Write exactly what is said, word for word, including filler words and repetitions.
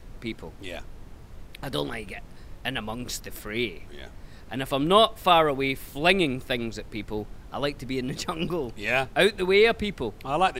people. Yeah. I don't like get in amongst the fray. Yeah. And if I'm not far away flinging things at people, I like to be in the jungle. Yeah. Out the way of people. I like the